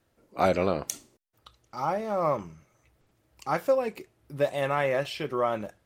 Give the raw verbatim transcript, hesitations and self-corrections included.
I don't know. I um, I feel like the N I S should run